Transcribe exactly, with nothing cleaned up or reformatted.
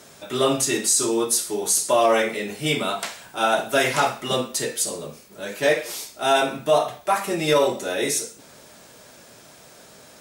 blunted swords for sparring in HEMA, uh, they have blunt tips on them, okay? Um, but back in the old days,